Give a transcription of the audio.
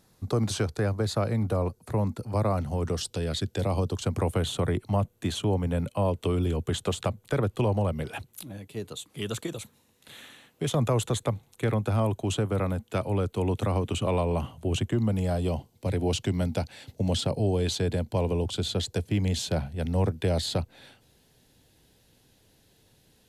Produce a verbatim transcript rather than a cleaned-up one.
Toimitusjohtaja Vesa Engdahl Front-varainhoidosta ja sitten rahoituksen professori Matti Suominen Aalto-yliopistosta. Tervetuloa molemmille. Kiitos. Kiitos, kiitos. Vesan taustasta kerron tähän alkuun sen verran, että olet ollut rahoitusalalla vuosikymmeniä jo pari vuosikymmentä, muun muassa O E C D:n palveluksessa, sitten Fimissä ja Nordeassa.